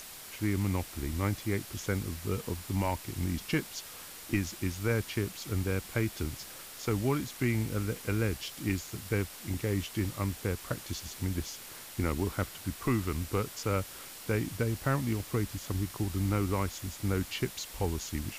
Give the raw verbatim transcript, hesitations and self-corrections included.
actually a monopoly. ninety-eight percent of the of the market in these chips is is their chips and their patents. So what it's being alleged is that they've engaged in unfair practices. I mean, this, you know, will have to be proven, but uh, they they apparently operated something called a no license, no chips policy, which